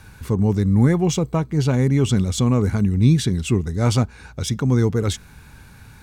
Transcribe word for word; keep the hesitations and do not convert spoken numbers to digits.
informó de nuevos ataques aéreos en la zona de Han Yunis, en el sur de Gaza, así como de operaciones